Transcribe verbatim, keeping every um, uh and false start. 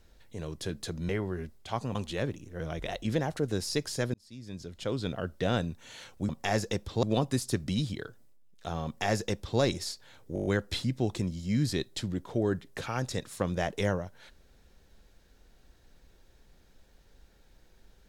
you know, to, to, they were talking longevity. They're like, even after the six, seven seasons of Chosen are done, we, as a, we want this to be here. Um, as a place where people can use it to record content from that era.